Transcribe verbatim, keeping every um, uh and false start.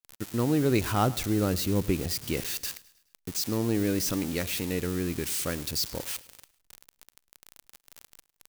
normally really hard to realize your biggest gift. It's normally really something you actually need a really good friend to spot for.